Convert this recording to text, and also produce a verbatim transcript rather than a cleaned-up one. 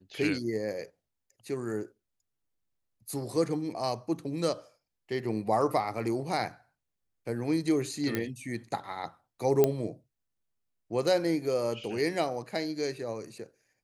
可以是。就是组合成，啊，不同的这种玩儿法和流派，很容易就是吸引对。人去打高周目。我在那个抖对。音上我看一个小小